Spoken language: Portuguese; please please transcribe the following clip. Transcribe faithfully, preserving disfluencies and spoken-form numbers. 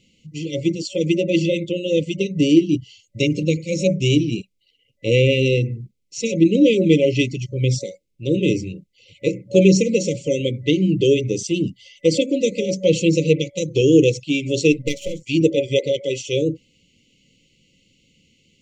A vida, sua vida vai girar em torno da vida dele, dentro da casa dele. É, sabe, não é o melhor jeito de começar, não mesmo. É, começar dessa forma bem doida assim, é só quando aquelas paixões arrebatadoras que você dá sua vida para viver aquela paixão